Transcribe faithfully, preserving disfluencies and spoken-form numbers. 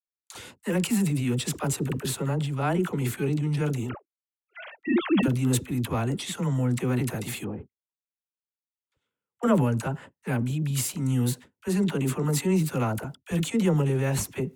Nella Chiesa di Dio c'è spazio per personaggi vari come i fiori di un giardino. Nel giardino spirituale ci sono molte varietà di fiori. Una volta la B B C News presentò un'informazione titolata "Perché odiamo le vespe